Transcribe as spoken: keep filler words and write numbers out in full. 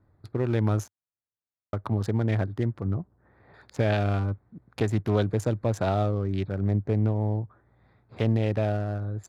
los problemas a cómo se maneja el tiempo, ¿no? O sea, que si tú vuelves al pasado y realmente no generas